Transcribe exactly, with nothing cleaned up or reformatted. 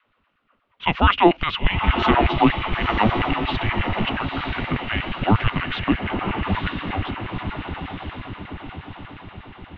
So first off this week, it sounds like the government of state budget may be larger than expected.